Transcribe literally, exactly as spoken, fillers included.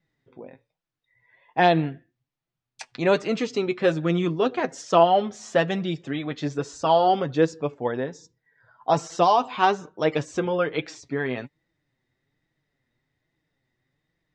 with. And, you know, it's interesting because when you look at Psalm seventy-three, which is the psalm just before this, Asaph has like a similar experience.